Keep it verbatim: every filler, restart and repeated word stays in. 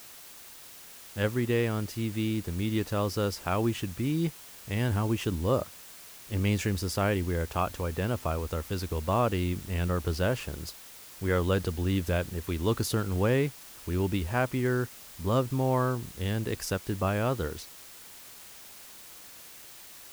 Every day on T V, the media tells us how we should be and how we should look. In mainstream society, we are taught to identify with our physical body and our possessions. We are led to believe that if we look a certain way, we will be happier, loved more, and accepted by others.